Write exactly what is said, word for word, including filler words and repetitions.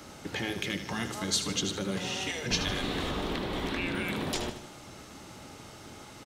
pancake breakfast, which has been a huge hit.